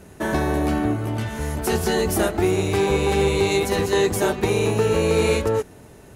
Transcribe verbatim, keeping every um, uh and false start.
Titik sabit, titik sabit.